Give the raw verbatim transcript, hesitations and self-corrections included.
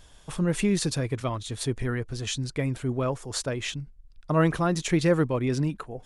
often refuse to take advantage of superior positions gained through wealth or station, and are inclined to treat everybody as an equal.